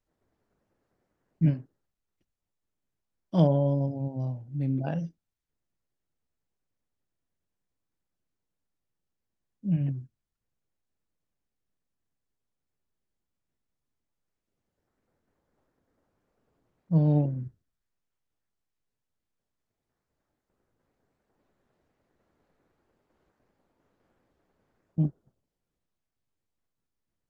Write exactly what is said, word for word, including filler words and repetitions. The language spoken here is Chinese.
嗯，哦，明白了。嗯哦，嗯